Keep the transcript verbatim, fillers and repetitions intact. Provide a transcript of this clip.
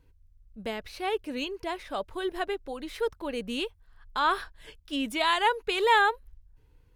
ব্যবসায়িক ঋণটা সফলভাবে পরিশোধ করে দিয়ে, আহ! কী যে আরাম পেলাম।